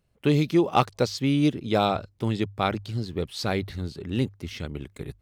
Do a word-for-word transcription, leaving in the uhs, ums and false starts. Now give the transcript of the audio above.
تُہۍ ہیٚکِو اکھ تصویر یا تُہنٛزِ پارکہِ ہٕنٛز ویب سائٹہِ ہٕنٛز لنک تہِ شٲمِل کٔرِتھ۔